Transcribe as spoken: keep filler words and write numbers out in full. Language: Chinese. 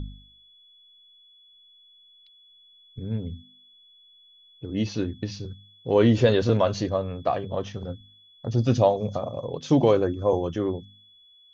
嗯，有意思，有意思。我以前也是蛮喜欢打羽毛球的，但是自从呃我出国了以后，我就